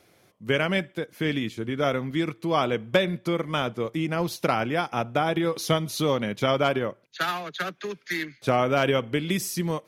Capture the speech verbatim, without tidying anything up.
Veramente felice di dare un virtuale bentornato in Australia a Dario Sansone. Ciao Dario. Ciao, ciao a tutti. Ciao Dario, bellissimo